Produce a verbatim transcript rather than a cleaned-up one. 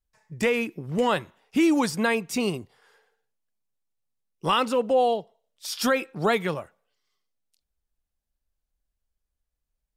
day one. He was nineteen. Lonzo Ball, straight regular.